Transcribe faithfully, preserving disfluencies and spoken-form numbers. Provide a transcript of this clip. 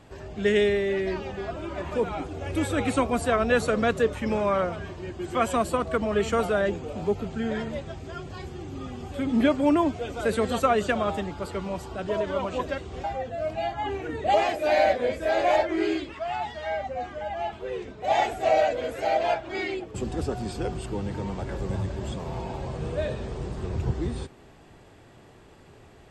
Les... Tous ceux qui sont concernés se mettent et puis bon, euh, fassent en sorte que bon, les choses aillent beaucoup plus... plus mieux pour nous. C'est surtout ça ici en Martinique parce que bon, la bière est vraiment chère. Baissez, baissez les prix. Baissez, baissez les prix. Nous sommes très satisfaits puisqu'on est quand même à quatre-vingt-dix pour cent de l'entreprise.